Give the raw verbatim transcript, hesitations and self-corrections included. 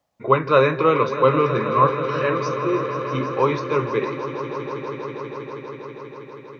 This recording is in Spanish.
Se encuentra dentro de los pueblos de North Hempstead y Oyster Bay.